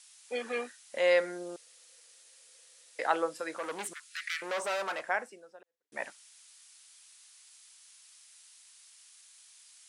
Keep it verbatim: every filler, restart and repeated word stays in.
Uh-huh. Eh, Alonso dijo lo mismo, que no sabe manejar si no sale primero.